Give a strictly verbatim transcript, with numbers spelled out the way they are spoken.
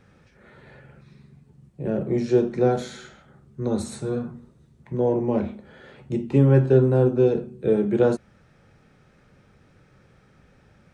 Yani ücretler nasıl? Normal. Gittiğim veterinerde e, biraz